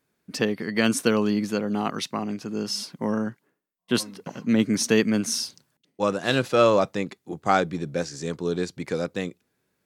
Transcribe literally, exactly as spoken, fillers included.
take against their leagues that are not responding to this or just making statements? Well, the N F L, I think, will probably be the best example of this because I think